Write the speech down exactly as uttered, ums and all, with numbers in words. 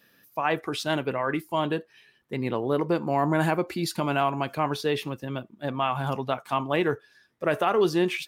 five percent of it already funded. They need a little bit more. I'm going to have a piece coming out of my conversation with him at, at mile high huddle dot com later. But I thought it was interesting.